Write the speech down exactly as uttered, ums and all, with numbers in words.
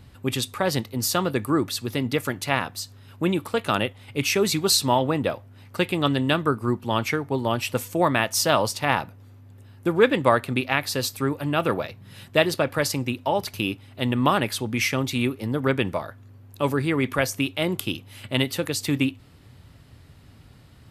which is present in some of the groups within different tabs. When you click on it, it shows you a small window. Clicking on the Number Group Launcher will launch the Format Cells tab. The ribbon bar can be accessed through another way. That is by pressing the Alt key, and mnemonics will be shown to you in the ribbon bar. Over here we press the N key, and it took us to the